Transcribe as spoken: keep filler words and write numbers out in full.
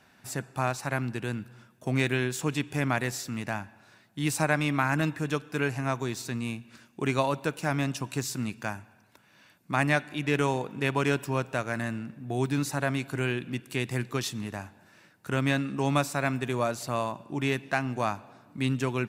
세파 사람들은 공회를 소집해 말했습니다. 이 사람이 많은 표적들을 행하고 있으니 우리가 어떻게 하면 좋겠습니까? 만약 이대로 내버려 두었다가는 모든 사람이 그를 믿게 될 것입니다. 그러면 로마 사람들이 와서 우리의 땅과 민족을